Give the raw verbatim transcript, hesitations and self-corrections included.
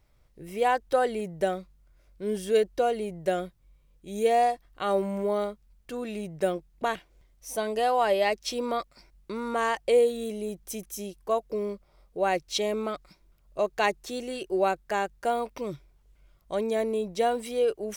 Viatɔlidan, nzuetɔlidan, yɛ amuatɔlidankpa, sangɛ wayacima nma eyili titi kɔkun wacɛma ɔkatili waka kankun ɔnyani janvier ou